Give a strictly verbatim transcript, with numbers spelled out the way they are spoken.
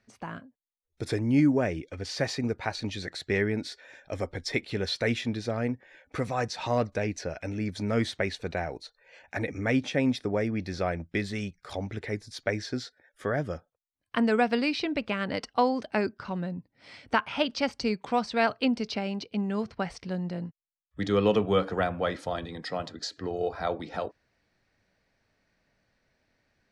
What's that? But a new way of assessing the passenger's experience of a particular station design provides hard data and leaves no space for doubt, and it may change the way we design busy, complicated spaces forever. And the revolution began at Old Oak Common, that H S two Crossrail interchange in northwest London. We do a lot of work around wayfinding and trying to explore how we help